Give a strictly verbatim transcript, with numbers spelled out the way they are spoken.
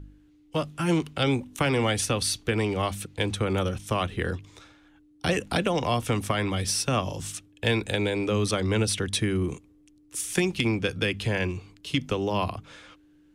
Well, I'm I'm finding myself spinning off into another thought here. I, I don't often find myself, and, and then those I minister to, thinking that they can keep the law.